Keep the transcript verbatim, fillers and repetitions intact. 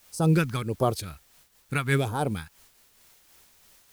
संगत गर्नुपर्छ र व्यवहारमा